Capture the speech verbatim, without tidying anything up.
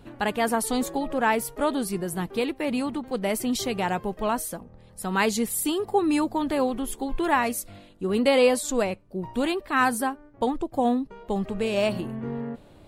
para que as ações culturais produzidas naquele período pudessem chegar à população. São mais de cinco mil conteúdos culturais e o endereço é cultura em casa ponto com ponto br.